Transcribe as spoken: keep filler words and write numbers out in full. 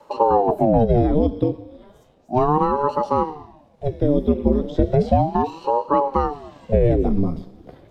de agosto y ahora vamos a hacer este otro por setecientos cincuenta viviendas más.